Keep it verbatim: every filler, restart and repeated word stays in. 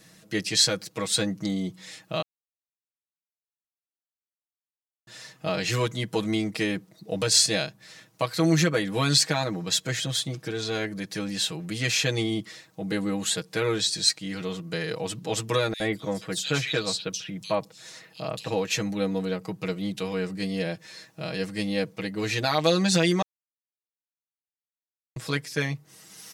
pětiset procentní životní podmínky obecně. Pak to může být vojenská nebo bezpečnostní krize, kdy ty lidi jsou vyděšený, objevují se teroristické hrozby, ozbrojený konflikt, což je zase případ toho, o čem budeme mluvit jako první, toho Jevgenije, Jevgenije Prigožina. A velmi zajímavé konflikty,